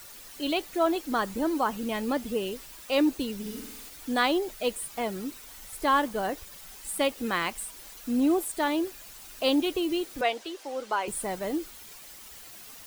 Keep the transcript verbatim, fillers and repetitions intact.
electronic माध्यम वाहिन्यांमध्ये M T V, nine x M, स्टारगट, set max, news time, N D T V twenty four by seven,